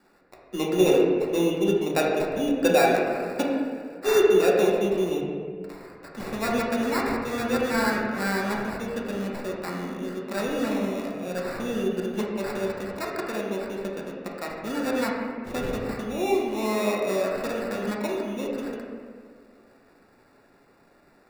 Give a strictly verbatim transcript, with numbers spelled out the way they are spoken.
Люблю, что не будет мне так пустить годами. Я это очень ценю. Важно понимать, что, наверное, наши слушательницы из Украины, России и других постсоветских стран, которые будут слушать этот подкаст, ну, наверное, чаще всего в сервисах знакомств будут